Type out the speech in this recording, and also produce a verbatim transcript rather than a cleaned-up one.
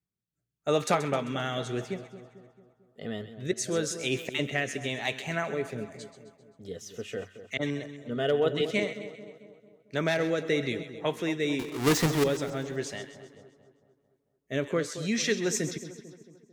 I love talking about Miles with you. Amen. This was a fantastic game. I cannot wait for the next one. Yes, for sure. And no matter what they can't, no matter what they do, hopefully they listen to us one hundred percent. And of course, you should listen to